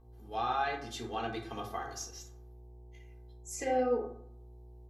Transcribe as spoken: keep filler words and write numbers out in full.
Why did you want to become a pharmacist? So